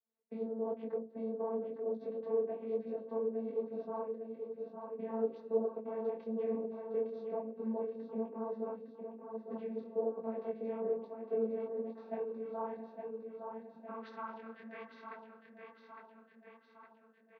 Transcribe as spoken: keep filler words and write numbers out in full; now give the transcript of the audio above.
Logical, logical, physical behavior, behavior, behavior, behavior, spoke by taking you, to stop the motives of alpha, and you spoke by taking out of the extend the line, extend the line, outside of the next side of the next side of the next side of the next